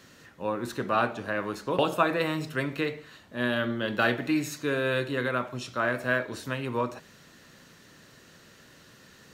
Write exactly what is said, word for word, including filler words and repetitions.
और उसके बाद जो है वो इसको बहुत फ़ायदे हैं इस ड्रिंक के। डायबिटीज़ की अगर आपको शिकायत है उसमें ये बहुत